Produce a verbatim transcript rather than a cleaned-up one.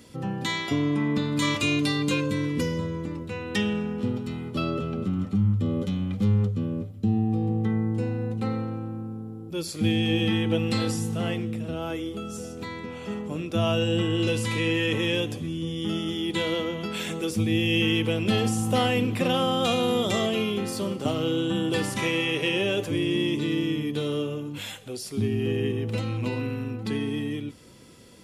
Das Leben ist ein Kreis und alles kehrt wieder. Das Leben ist ein Kreis und alles kehrt wieder. Das Leben und die